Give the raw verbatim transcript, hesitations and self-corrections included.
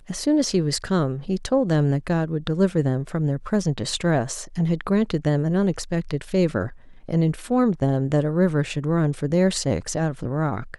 As soon as he was come, he told them that God would deliver them from their present distress, and had granted them an unexpected favor, and informed them that a river should run for their sakes out of the rock.